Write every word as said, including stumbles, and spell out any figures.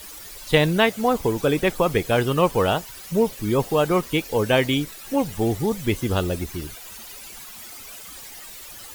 চেন্নাইত মই সৰুকালিতে খোৱা বেকাৰজনৰ পৰা মোৰ প্ৰিয় সোৱাদৰ কেক অৰ্ডাৰ দি মোৰ বহুত বেছি ভাল লাগিছিল।